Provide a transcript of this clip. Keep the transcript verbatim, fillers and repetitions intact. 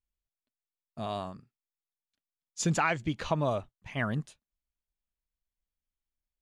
Um, since I've become a parent,